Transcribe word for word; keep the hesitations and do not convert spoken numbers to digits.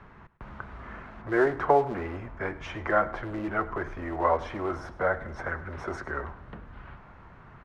Mary told me that she got to meet up with you while she was back in San Francisco.